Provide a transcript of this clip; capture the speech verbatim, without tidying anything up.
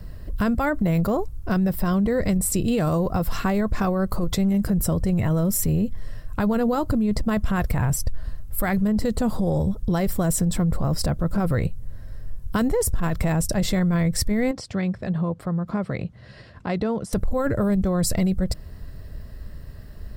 I'm Barb Nangle. I'm the founder and C E O of Higher Power Coaching and Consulting, L L C. I want to welcome you to my podcast, Fragmented to Whole, Life Lessons from twelve-Step Recovery. On this podcast, I share my experience, strength, and hope from recovery. I don't support or endorse any particular